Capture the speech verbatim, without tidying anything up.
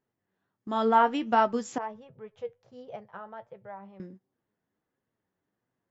Maulavi Babu Sahib, Richard Key and Ahmad Ibrahim.